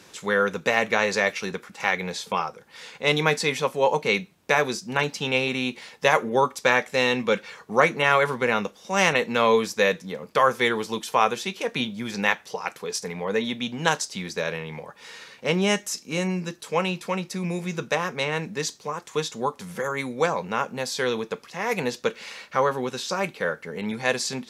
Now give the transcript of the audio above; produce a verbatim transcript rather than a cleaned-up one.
It's where the bad guy is actually the protagonist's father. And you might say to yourself, well, okay, that was nineteen eighty, that worked back then, but right now everybody on the planet knows that, you know, Darth Vader was Luke's father, so you can't be using that plot twist anymore. That you'd be nuts to use that anymore. And yet, in the twenty twenty-two movie The Batman, this plot twist worked very well. Not necessarily with the protagonist, but however with a side character. And you had a